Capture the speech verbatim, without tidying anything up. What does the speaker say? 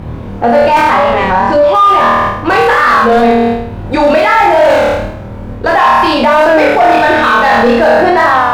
เราจะแก้ไขยังไงคะคือห้องเนี่ยไม่สะอาดเลยอยู่ไม่ได้เลยระดับสี่ดาวมันไม่ควรมีปัญหาแบบนี้เกิดขึ้นนะคะ